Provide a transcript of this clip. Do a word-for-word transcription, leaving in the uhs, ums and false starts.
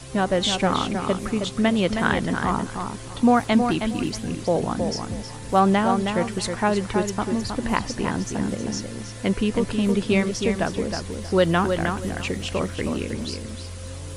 Jabez Strong had preached many a time and oft to more empty pews than full ones, while now the church was crowded to its utmost capacity on Sundays, and people came to hear Mister Douglas, who had not darkened the church door for years.